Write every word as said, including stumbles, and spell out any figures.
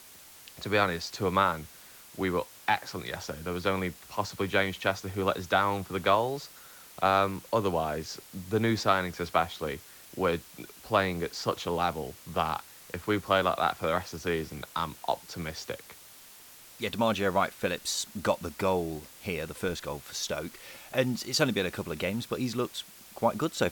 to be honest, to a man, we were excellent yesterday. There was only possibly James Chester who let us down for the goals. Um, otherwise, the new signings especially were playing at such a level that if we play like that for the rest of the season, I'm optimistic. Yeah, DiMaggio Wright-Phillips got the goal here, the first goal for Stoke, and it's only been a couple of games, but he's looked quite good so